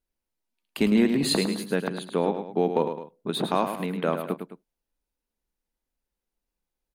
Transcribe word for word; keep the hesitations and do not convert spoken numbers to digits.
Keneally sings that his dog Bobo was half named after